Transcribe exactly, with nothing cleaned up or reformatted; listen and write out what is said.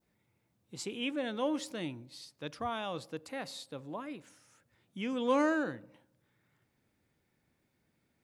You see, even in those things, the trials, the tests of life, you learn